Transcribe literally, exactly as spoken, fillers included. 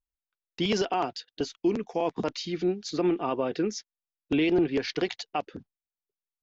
Diese Art des unkooperativen Zusammenarbeitens lehnen wir strikt ab.